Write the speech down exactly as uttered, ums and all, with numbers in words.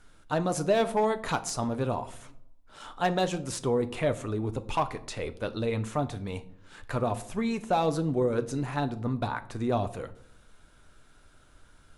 I must therefore cut some of it off. I measured the story carefully with a pocket tape that lay in front of me, cut off three thousand words and handed them back to the author.